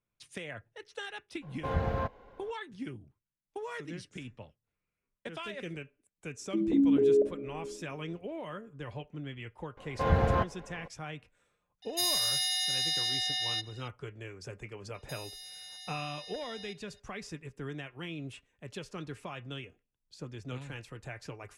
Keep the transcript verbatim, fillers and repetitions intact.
fair. It's not up to you. Who are you? Who are so these people? If I thinking if, that that some people are just putting off selling, or they're hoping maybe a court case returns the tax hike, or, and I think a recent one was not good news. I think it was upheld. Uh, or they just price it if they're in that range at just under five million dollars. So there's no mm. transfer tax, so like